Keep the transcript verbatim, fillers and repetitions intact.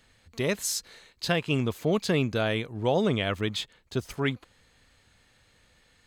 Deaths taking the fourteen-day rolling average to three.